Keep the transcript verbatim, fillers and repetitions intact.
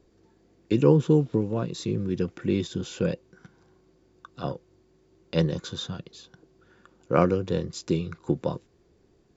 IT also provides him with A place to sweat out and exercise rather than staying cooped up